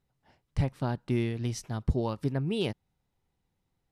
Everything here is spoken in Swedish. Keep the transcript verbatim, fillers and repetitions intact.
Tack för att du lyssnar på vietnamesiska.